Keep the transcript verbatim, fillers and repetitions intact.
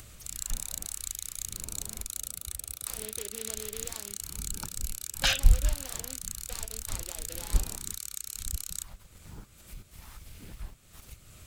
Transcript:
มีสีพิมพ์วันนี้หรือยังคือในเรื่องนั้นกลายเป็นข่าวใหญ่ไปแล้ว